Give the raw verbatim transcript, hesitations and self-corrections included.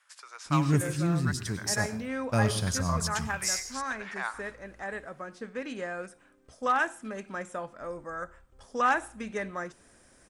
He refuses to accept Belshazzar's gifts. And I knew I just did not have enough time to sit and edit a bunch of videos, plus make myself over, plus begin my